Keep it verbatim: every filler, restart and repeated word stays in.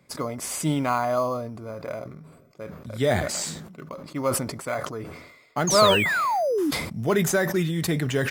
was going senile and that um that, that yes uh, he wasn't exactly. I'm well, sorry. What exactly do you take objection